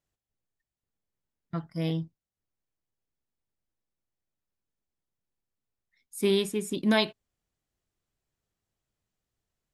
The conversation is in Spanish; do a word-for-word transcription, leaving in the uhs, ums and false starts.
Ok. Sí, sí, sí. No hay.